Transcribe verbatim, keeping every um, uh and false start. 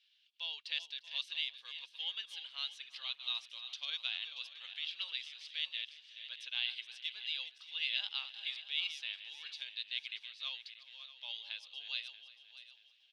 Bowl tested positive for a performance-enhancing drug last October and was provisionally suspended, but today he was given the all-clear after his B sample returned a negative result. Bowl has always...